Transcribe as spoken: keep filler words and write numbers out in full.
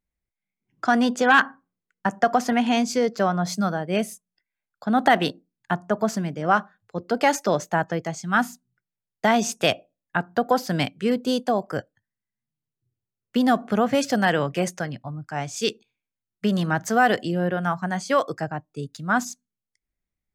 こんにちは。アットコスメ編集長の篠田です。この度、アットコスメでは、ポッドキャストをスタートいたします。題して、アットコスメビューティートーク。美のプロフェッショナルをゲストにお迎えし、美にまつわるいろいろなお話を伺っていきます。